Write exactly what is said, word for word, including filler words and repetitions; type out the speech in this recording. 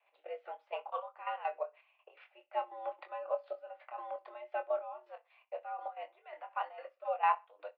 de pressão sem colocar água. E fica muito mais gostoso, ela fica muito mais saborosa. Eu tava morrendo de medo da panela estourar tudo aqui.